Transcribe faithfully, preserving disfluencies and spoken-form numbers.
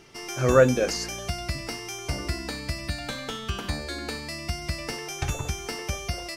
horrendous.